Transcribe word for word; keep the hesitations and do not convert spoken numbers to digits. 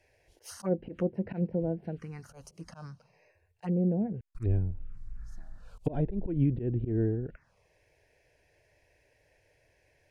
for people to come to love something and for it to become a new norm. Yeah. So. Well, I think what you did here